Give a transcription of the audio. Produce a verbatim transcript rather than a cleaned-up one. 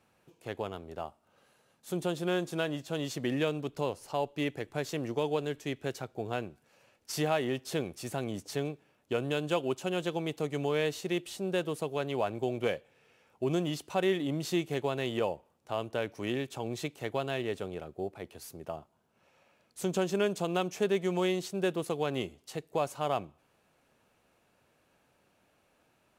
개관합니다. 순천시는 지난 이천이십일 년부터 사업비 백팔십육억 원을 투입해 착공한 지하 일 층, 지상 이 층, 연면적 오천여 제곱미터 규모의 시립 신대도서관이 완공돼 오는 이십팔 일 임시 개관에 이어 다음 달 구 일 정식 개관할 예정이라고 밝혔습니다. 순천시는 전남 최대 규모인 신대도서관이 책과 사람,